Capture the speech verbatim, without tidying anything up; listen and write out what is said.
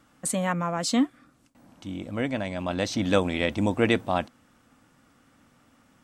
အစဉ်ရမှာပါရှင်ဒီ American နိုင်ငံမှာလက်ရှိလုံနေတဲ့ Democratic Party